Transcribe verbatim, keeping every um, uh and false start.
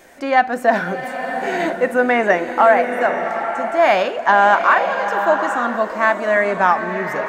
fifty episodes. It's amazing. All right, so today uh, I wanted to focus on vocabulary about music.